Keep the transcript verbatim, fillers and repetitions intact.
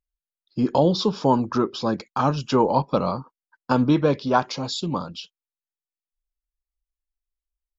He also formed groups like Arjo Opera and Bibek Yatra Samaj.